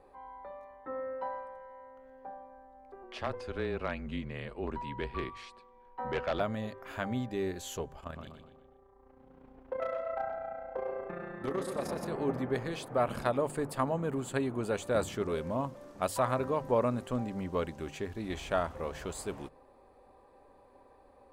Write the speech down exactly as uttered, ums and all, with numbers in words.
چتر رنگین اردیبهشت به قلم حمید سبحانی. درست وسط اردیبهشت برخلاف تمام روزهای گذشته از شروع ماه، از سحرگاه باران تندی میبارید و چهره شهر را شسته بود.